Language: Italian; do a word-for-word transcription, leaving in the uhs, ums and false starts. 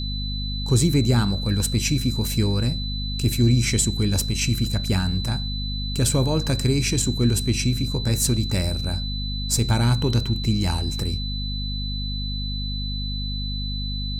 Così vediamo quello specifico fiore che fiorisce su quella specifica pianta, che a sua volta cresce su quello specifico pezzo di terra, separato da tutti gli altri.